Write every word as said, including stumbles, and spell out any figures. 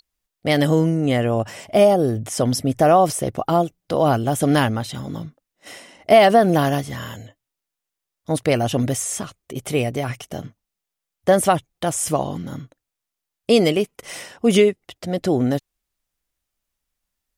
Med en hunger och eld som smittar av sig på allt och alla som närmar sig honom. Även Lara Järn. Hon spelar som besatt i tredje akten. Den svarta svanen. Innerligt och djupt med toner